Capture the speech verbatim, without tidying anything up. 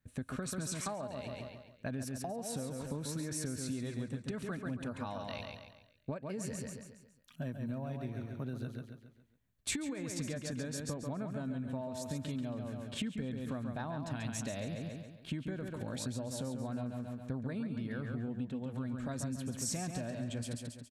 the Christmas holiday that is also closely associated with a different winter holiday. What is it? I have no idea. What is it? Two ways to get to this, but one of them involves thinking of Cupid from Valentine's Day. Cupid, of course, is also one of the reindeer who will be delivering presents with Santa in just